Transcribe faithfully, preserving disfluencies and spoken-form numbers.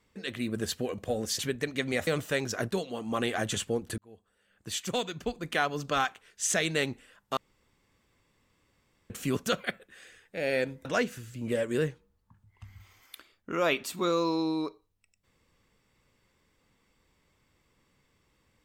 didn't agree with the sporting policy. It didn't give me a say on things. I don't want money. I just want to go. The straw that broke the camel's back, signing a midfielder. um, life, if you can get it, really. Right, well...